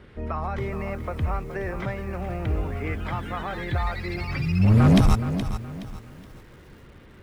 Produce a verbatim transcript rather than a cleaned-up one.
तारे ने पसंद मैनू हेठा सहारे ला दी।